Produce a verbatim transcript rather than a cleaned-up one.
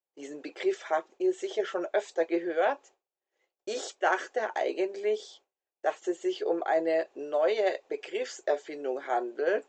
Diesen Begriff habt ihr sicher schon öfter gehört. Ich dachte eigentlich, dass es sich um eine neue Begriffserfindung handelt,